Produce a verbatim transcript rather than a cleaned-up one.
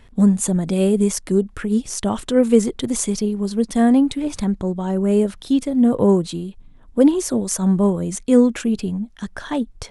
One summer day, this good priest, after a visit to the city, was returning to his temple by way of Kita no Oji, when he saw some boys ill-treating a kite